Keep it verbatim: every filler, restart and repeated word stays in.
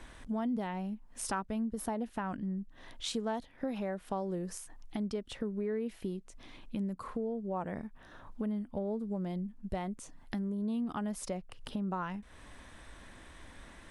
One day, stopping beside a fountain, she let her hair fall loose and dipped her weary feet in the cool water when an old woman, bent and leaning on a stick, came by.